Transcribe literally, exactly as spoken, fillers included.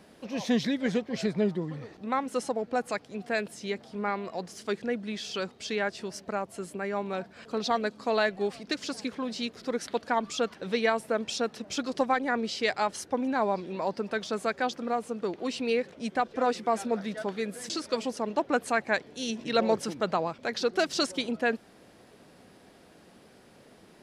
Szczęśliwy, że tu się znajduję. Mam ze sobą plecak intencji, jaki mam od swoich najbliższych przyjaciół z pracy, znajomych, koleżanek, kolegów i tych wszystkich ludzi, których spotkałam przed wyjazdem, przed przygotowaniami się, a wspominałam im o tym, także za każdym razem był uśmiech i ta prośba z modlitwą, więc wszystko wrzucam do plecaka i ile mocy w pedałach. Także te wszystkie intencje.